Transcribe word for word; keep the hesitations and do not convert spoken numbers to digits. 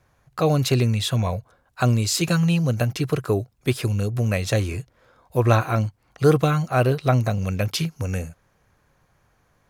काउनसेलिंनि समाव आंनि सिगांनि मोनदांथिफोरखौ बेखेवनो बुंनाय जायो अब्ला आं लोरबां आरो लांदां मोन्दांथि मोनो।